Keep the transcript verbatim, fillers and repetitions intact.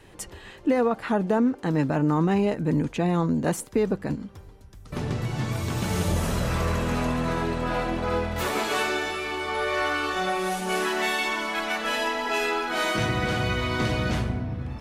لی وک هر دم امی برنامه به نوچهان دست پی بکن.